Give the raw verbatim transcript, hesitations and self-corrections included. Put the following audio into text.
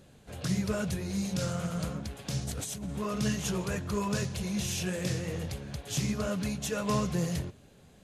Krivadrina za súporné čovekové kyše, živa biča vode.